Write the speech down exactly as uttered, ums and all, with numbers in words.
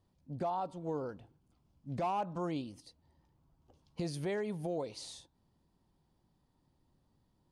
God's Word, God-breathed, His very voice,